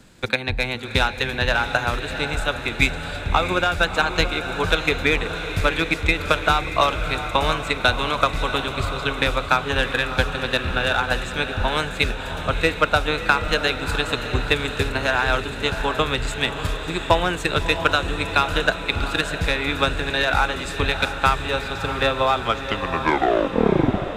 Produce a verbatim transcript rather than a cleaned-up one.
कहीं ना कहीं जो कि आते हुए नजर आता है। और दोस्तों इन्हीं सब के बीच आपको बताना चाहते हैं कि एक होटल के बेड पर जो कि तेज प्रताप और पवन सिंह का दोनों का फोटो जो कि सोशल मीडिया पर काफ़ी ज़्यादा ट्रेंड करते हुए नजर आ रहा है, जिसमें कि पवन सिंह और तेज प्रताप जो कि काफ़ी ज़्यादा एक दूसरे से घुलते मिलते हुए नजर आए। और दोस्तों ये फोटो में जिसमें क्योंकि पवन सिंह और तेज प्रताप जो कि काफ़ी ज़्यादा एक दूसरे से करीबी बनते हुए नजर आ रहे हैं, जिसको लेकर काफ़ी ज़्यादा सोशल मीडिया बवाल मचते हुए नजर आ रहा है।